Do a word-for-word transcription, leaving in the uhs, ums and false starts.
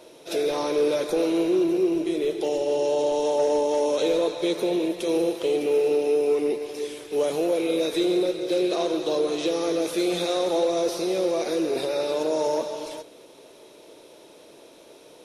لعلكم بلقاء ربكم توقنون وهو الذي مد الأرض وجعل فيها رواسي وأنهارا